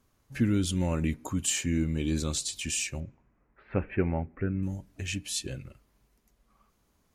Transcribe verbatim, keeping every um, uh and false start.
scrupuleusement les coutumes et les institutions, s'affirmant pleinement égyptienne.